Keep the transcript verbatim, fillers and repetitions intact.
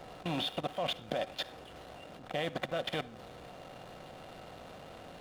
for the first bit, okay, because that's your